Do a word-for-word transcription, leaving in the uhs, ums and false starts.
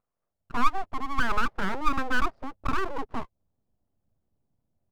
காதல் திருவிழாமா சாமி அலங்காரம் சூப்பரா இருந்துச்சு.